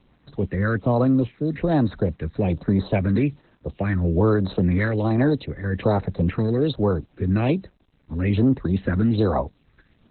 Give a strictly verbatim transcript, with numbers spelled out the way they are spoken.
With the air calling, the transcript of Flight three seventy. The final words from the airliner to air traffic controllers were, "Good night, Malaysian three seven zero."